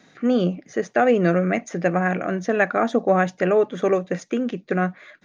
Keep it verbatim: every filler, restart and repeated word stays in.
Nii, sest Avinurme metsade vahel on sellega asukohast ja loodusoludest tingituna